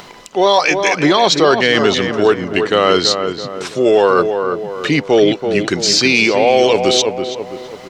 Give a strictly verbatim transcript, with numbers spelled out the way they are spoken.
Well, well the All-Star game is important because for people, you can see all of the